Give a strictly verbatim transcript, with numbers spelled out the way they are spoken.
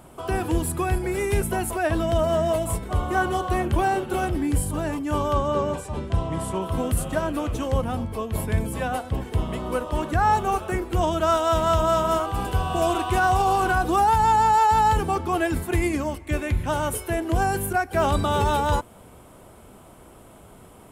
Te busco en mis desvelos, ya no te encuentro en mis sueños. Mis ojos ya no lloran tu ausencia, mi cuerpo ya no te implora, porque ahora duermo con el frío que dejaste en nuestra cama.